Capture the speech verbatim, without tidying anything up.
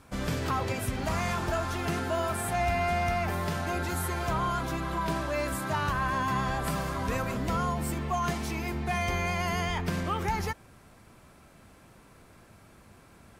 Alguém se lembra de você? Nem disse onde tu estás. Meu irmão, se põe de pé. O rege...